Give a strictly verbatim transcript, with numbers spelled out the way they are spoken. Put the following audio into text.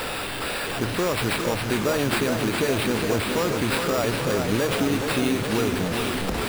The process of designing the application was first described by Leslie T. Wilkins.